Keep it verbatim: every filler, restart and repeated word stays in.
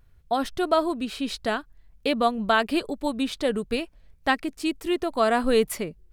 অষ্টবাহু বিশিষ্টা এবং বাঘে উপবিষ্টা রূপে তাঁকে চিত্রিত করা হয়েছে।